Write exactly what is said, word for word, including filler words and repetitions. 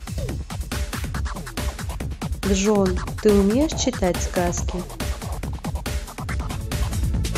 Джон, ты умеешь читать сказки?